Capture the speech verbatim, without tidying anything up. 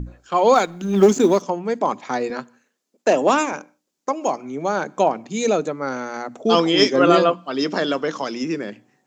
เขาอ่ะรู้สึกว่าเขาไม่ปลอดภัยนะแต่ว่าต้องบอกงี้ว่าก่อนที่เราจะมาพูดเอางี้เวลาเราขอลี้ภัยเราไปขอลี้ที่ไหน